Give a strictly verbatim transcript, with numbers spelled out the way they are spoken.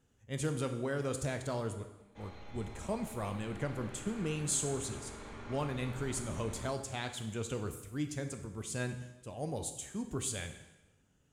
In terms of where those tax dollars would, would come from, it would come from two main sources. One, an increase in the hotel tax from just over three tenths of a percent to almost two percent.